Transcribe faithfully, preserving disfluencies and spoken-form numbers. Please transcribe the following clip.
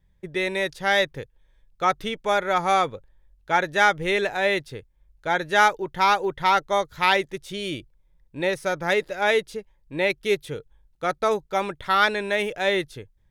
देने छथि, कथी पर रहब, करजा भेल अछि, करजा उठा उठा कऽ खाइत छी, ने सधैत अछि ने किछु, कतहु कमठान नहि अछि।